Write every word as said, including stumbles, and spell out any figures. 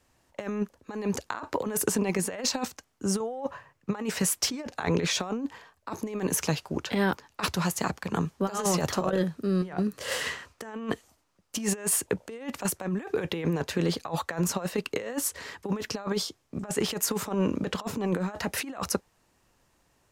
ähm, man nimmt ab und es ist in der Gesellschaft so manifestiert eigentlich schon, abnehmen ist gleich gut. Ja. Ach, du hast ja abgenommen. Wow, das ist ja toll. toll. Mhm. Ja. Dann dieses Bild, was beim Lymphödem natürlich auch ganz häufig ist, womit, glaube ich, was ich jetzt so von Betroffenen gehört habe, viele auch zu